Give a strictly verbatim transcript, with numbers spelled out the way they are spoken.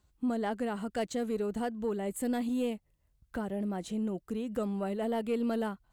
मला ग्राहकाच्या विरोधात बोलायचं नाहीये, कारण माझी नोकरी गमवायला लागेल मला.